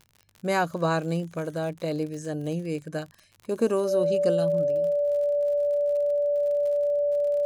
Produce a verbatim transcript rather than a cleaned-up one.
मैं अखबार नहीं पढ़दा, टैलीविज़न नहीं वेखदा, क्योंकि रोज़ ਉਹੀ ਗੱਲਾਂ ਹੁੰਦੀਆਂ।